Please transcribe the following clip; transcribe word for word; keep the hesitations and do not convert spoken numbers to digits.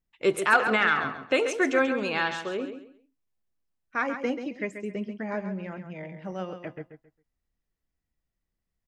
It's, it's out, out now. now. Thanks, Thanks for joining, joining me, Ashley. Hi, thank you, Christy. Thank you for having me on here. Hello, everybody.